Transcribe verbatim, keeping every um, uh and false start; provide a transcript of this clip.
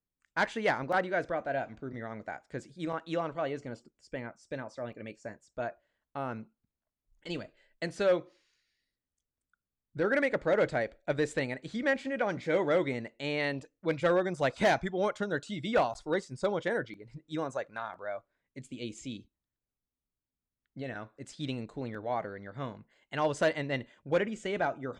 Actually, yeah, I'm glad you guys brought that up and proved me wrong with that, because Elon Elon probably is going to spin out spin out Starlink, and it makes sense. But um, anyway, and so they're going to make a prototype of this thing, and he mentioned it on Joe Rogan. And when Joe Rogan's like, "Yeah, people won't turn their T V off, we're wasting so much energy," and Elon's like, "Nah, bro, it's the A C. You know, it's heating and cooling your water in your home." And all of a sudden, and then what did he say about your